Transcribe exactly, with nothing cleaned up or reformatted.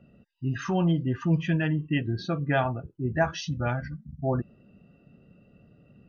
Il fournit des fonctionnalités de sauvegarde et d'archivage pour les